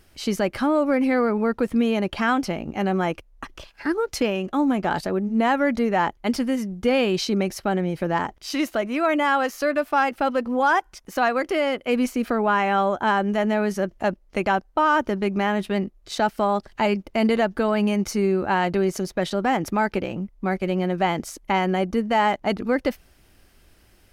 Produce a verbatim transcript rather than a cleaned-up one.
she's like, come over and here and work with me in accounting. And I'm like, accounting? Oh my gosh, I would never do that. And to this day, she makes fun of me for that. She's like, you are now a certified public what? So I worked at A B C for a while. Um, then there was a, a, they got bought, the big management shuffle. I ended up going into uh, doing some special events, marketing, marketing and events. And I did that. I worked a